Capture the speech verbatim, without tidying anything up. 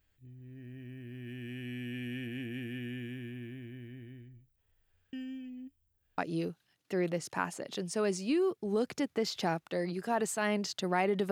You through this passage. And so as you looked at this chapter, you got assigned to write a devotion